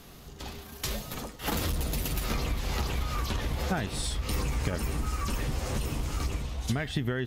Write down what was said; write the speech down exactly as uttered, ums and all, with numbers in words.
Nice. Okay. I'm actually very